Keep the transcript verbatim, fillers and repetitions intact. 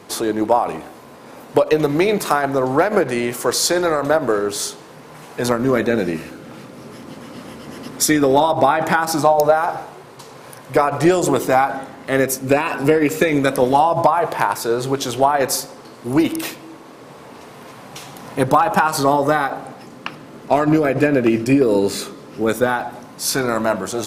a new body. But in the meantime, the remedy for sin in our members is our new identity. See, the law bypasses all of that. God deals with that, and it's that very thing that the law bypasses, which is why it's weak. It bypasses all that. Our new identity deals with that sin in our members.